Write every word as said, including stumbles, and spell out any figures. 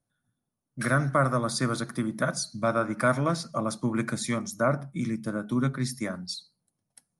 Gran part de les seves activitats va dedicar-les a les publicacions d'art i literatura cristians.